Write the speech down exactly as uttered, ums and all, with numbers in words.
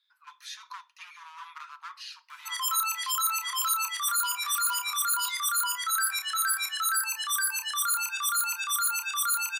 L'opció que obtingui un nombre de vots superior o superiors dels vots emesos vàlids.